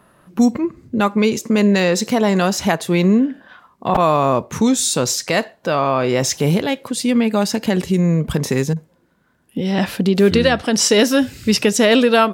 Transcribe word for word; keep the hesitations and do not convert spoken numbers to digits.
Buppen nok mest, men øh, så kalder jeg hende også hertuginden, og pus og skat, og jeg skal heller ikke kunne sige, om jeg ikke også har kaldt hende prinsesse. Ja, fordi det er jo hmm. det der prinsesse, vi skal tale lidt om.